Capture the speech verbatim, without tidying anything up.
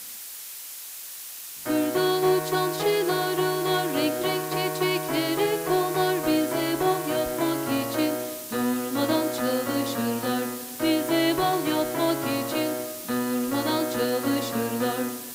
Kırdan uçan çınarlar, renk renk çiçekleri konar. Bize bal yapmak için durmadan çalışırlar. Bize bal yapmak için durmadan çalışırlar.